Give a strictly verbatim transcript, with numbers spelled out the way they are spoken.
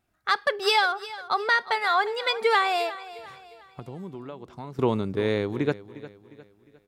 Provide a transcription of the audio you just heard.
아빠 미워. 엄마 아빠는 언니만 좋아해. 아, 너무 놀라고 당황스러웠는데 우리가